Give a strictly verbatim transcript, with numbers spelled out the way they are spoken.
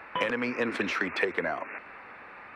Enemy infantry taken out.